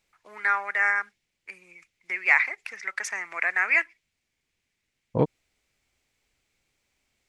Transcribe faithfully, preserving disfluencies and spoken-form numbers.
una hora eh, de viaje, que es lo que se demora en avión.